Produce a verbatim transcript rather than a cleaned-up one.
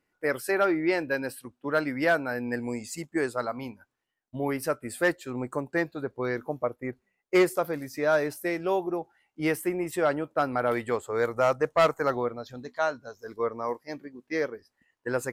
tercera vivienda en estructura liviana en el municipio de Salamina. Muy satisfechos, muy contentos de poder compartir esta felicidad, este logro y este inicio de año tan maravilloso, ¿verdad? De parte de la Gobernación de Caldas, del gobernador Henry Gutiérrez, de la